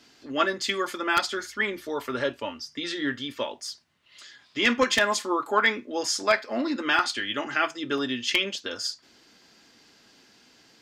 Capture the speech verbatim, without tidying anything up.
One and two are for the master, three and four for the headphones. These are your defaults. The input channels for recording will select only the master. You don't have the ability to change this.